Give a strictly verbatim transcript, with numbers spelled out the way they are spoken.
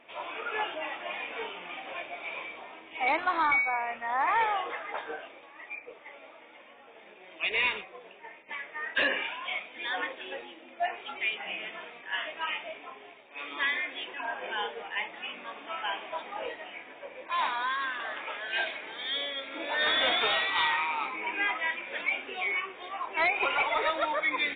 Ayan, mahaba na. Okay na yan. Salamat sa pag-ibig. Sana di ka magbago at di magbabago. Ah! Diba, galing sa